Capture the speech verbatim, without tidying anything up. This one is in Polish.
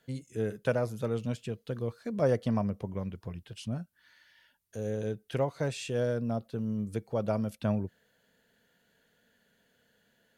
I teraz w zależności od tego chyba jakie mamy poglądy polityczne, trochę się na tym wykładamy w tę lub